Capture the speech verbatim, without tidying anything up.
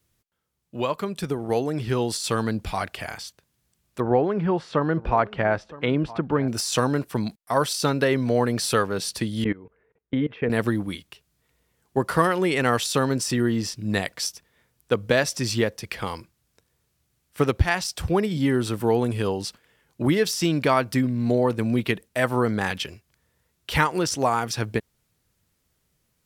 Welcome to the Rolling Hills Sermon Podcast. The Rolling Hills Sermon Podcast aims to bring the sermon from our Sunday morning service to you each and every week. We're currently in our sermon series, Next. The best is yet to come. For the past twenty years of Rolling Hills, we have seen God do more than we could ever imagine. Countless lives have been